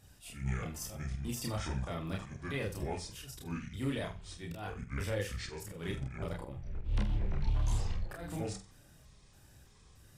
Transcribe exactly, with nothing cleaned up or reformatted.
И Стимашука на куплет двадцать шестого июля. Среда, ближайший час говорит о таком. Как в Москве.